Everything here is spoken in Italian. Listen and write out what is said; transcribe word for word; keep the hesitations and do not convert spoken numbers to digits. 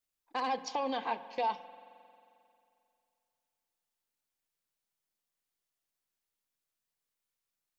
Ah, c'è un H.